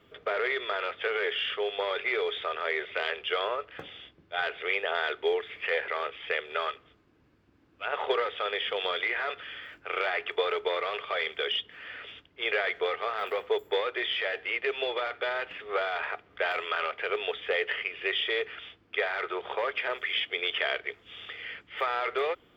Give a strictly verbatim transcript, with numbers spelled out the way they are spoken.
برای مناطق شمالی استانهای زنجان، قزوین، البرز، تهران، سمنان و خراسان شمالی هم رگبار باران خواهیم داشت. این رگبارها همراه با باد شدید موقت و در مناطق مستعد خیزش گرد و خاک هم پیش بینی کردیم. فردا